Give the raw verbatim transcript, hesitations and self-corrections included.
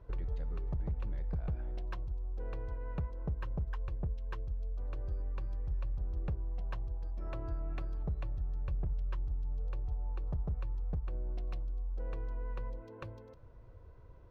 predictable beatmaker.